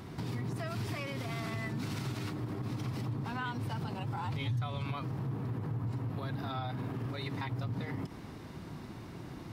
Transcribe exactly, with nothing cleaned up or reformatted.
You're so excited and my mom's definitely gonna cry. Can you tell them what what uh what you packed up there?